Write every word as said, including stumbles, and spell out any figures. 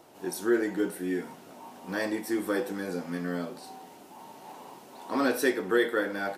It's really good for you. ninety-two vitamins and minerals. I'm gonna take a break right now.